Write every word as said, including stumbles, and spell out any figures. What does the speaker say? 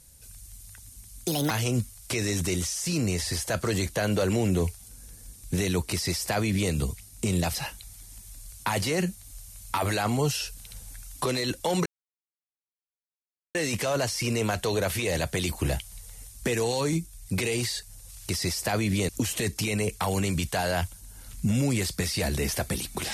Y la imagen que desde el cine se está proyectando al mundo de lo que se está viviendo en la... Ayer hablamos con el hombre dedicado a la cinematografía de la película, pero hoy, Grace, que se está viviendo, usted tiene a una invitada muy especial de esta película.